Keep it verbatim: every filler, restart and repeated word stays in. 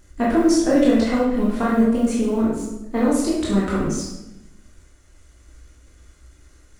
I promised Odo to help him find the things he wants, and I'll stick to my promise.